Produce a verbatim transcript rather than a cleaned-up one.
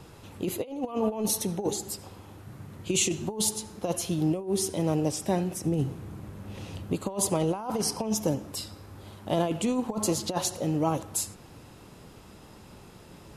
If anyone wants to boast, he should boast that he knows and understands me. Because my love is constant, and I do what is just and right.